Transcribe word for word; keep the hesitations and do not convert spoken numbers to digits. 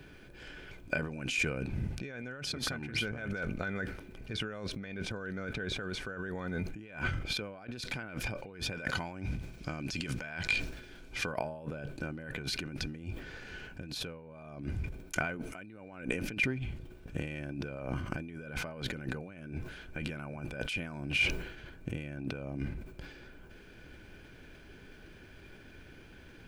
everyone should. Yeah, and there are some countries some that have that, like Israel's mandatory military service for everyone. And yeah, so I just kind of always had that calling um, to give back for all that America has given to me. And so um, I, I knew I wanted infantry, and uh, I knew that if I was going to go in, again, I want that challenge. And um,